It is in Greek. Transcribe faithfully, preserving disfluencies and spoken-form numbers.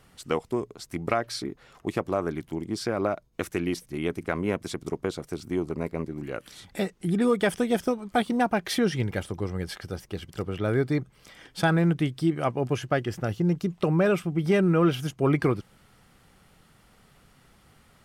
εξήντα οκτώ στην πράξη όχι απλά δεν λειτουργήσε, αλλά ευτελίστηκε, γιατί καμία από τις επιτροπές αυτές δύο δεν έκανε τη δουλειά της. Ε, λίγο και αυτό, γι' αυτό υπάρχει μια απαξίωση γενικά στον κόσμο για τις εξεταστικές επιτροπές. Δηλαδή ότι, σαν είναι ότι εκεί, όπως είπα και στην αρχή, είναι εκεί το μέρος που πηγαίνουν όλες αυτές τις πολύκροτες